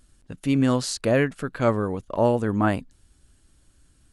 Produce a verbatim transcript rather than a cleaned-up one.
The females scattered for cover with all their might.